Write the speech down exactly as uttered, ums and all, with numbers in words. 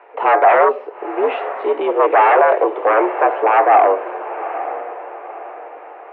Tagaus wischt sie die Regale und räumt das Lager auf.